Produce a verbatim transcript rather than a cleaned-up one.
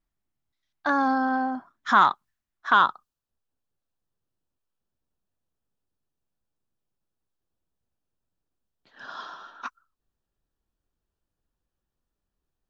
呃，好，好，